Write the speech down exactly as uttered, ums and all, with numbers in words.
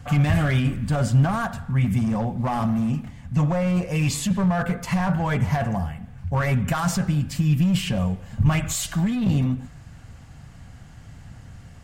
documentary does not reveal Romney the way a supermarket tabloid headline or a gossipy T V show might scream